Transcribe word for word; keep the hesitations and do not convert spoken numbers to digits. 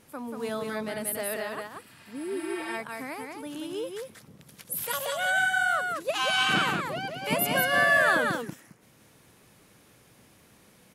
from, from Willmar, Minnesota. Minnesota. We are currently setting up! Yeah! Fist bump!